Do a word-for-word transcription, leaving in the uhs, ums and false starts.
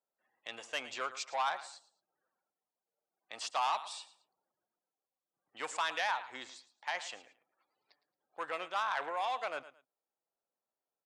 and the thing jerks twice and stops, you'll find out who's passionate. We're going to die. We're all going to